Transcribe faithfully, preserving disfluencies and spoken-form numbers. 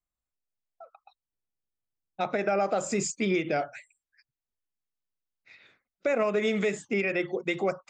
La pedalata assistita. Però devi investire dei, qu- dei